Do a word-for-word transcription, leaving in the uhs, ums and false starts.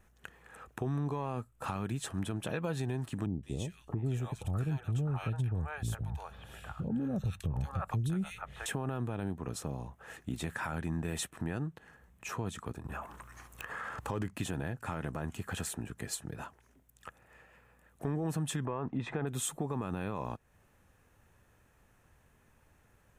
봄과 가을이 점점 짧아지는 기분인데요. 그게 이렇게 가을은 정말 빠진 것 같습니다. 너무나 덥죠. 갑자기 시원한 바람이 불어서 이제 가을인데 싶으면 추워지거든요. 더 늦기 전에 가을을 만끽하셨으면 좋겠습니다. 공공삼칠 번 이 시간에도 수고가 많아요.